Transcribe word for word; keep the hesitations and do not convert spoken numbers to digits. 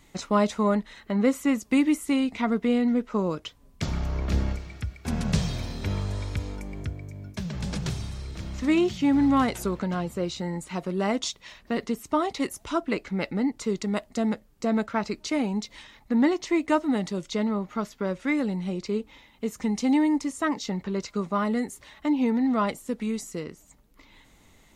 at Whitehorn, and this is B B C Caribbean Report. Three human rights organisations have alleged that despite its public commitment to dem- dem- democratic change, the military government of General Prosper Avril in Haiti is continuing to sanction political violence and human rights abuses.